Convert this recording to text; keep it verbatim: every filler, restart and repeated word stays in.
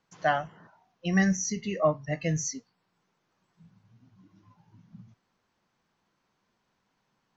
The immensity of vacancy.